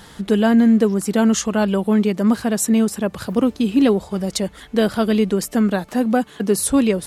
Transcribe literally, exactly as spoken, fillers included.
عبدالله نن د وزیرانو شورا لغونډې د مخه رسنیو سره په خبرو کې هیله وښوده چې د ښاغلي دوستم راتګ به د سولې او